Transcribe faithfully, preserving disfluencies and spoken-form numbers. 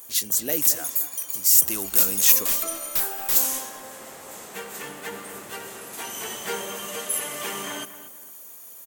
Later, he's still going strong.